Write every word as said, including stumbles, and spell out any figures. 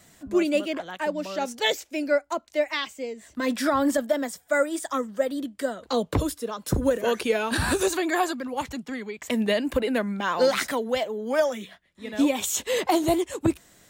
Booty naked, I will shove this finger up their asses. My drawings of them as furries are ready to go. I'll post it on Twitter. Fuck yeah. This finger hasn't been washed in three weeks. And then put it in their mouth. Like a wet willy, you know? Yes, and then we...